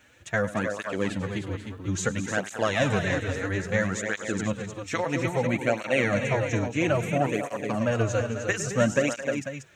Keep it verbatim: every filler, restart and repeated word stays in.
terrifying situation where people who certainly can't fly out of there because there is air restrictions. But shortly before we come on air, I talked to Gino Forte from Clonmel, who's a businessman based